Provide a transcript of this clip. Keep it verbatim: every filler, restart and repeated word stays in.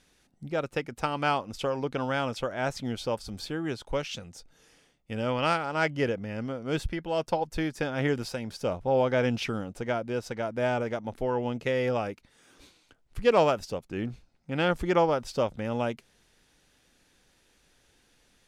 you got to take a time out and start looking around and start asking yourself some serious questions. You know, and I and I get it, man. Most people I talk to, I hear the same stuff. Oh, I got insurance. I got this. I got that. I got my four oh one k. Like, forget all that stuff, dude. You know, forget all that stuff, man. Like,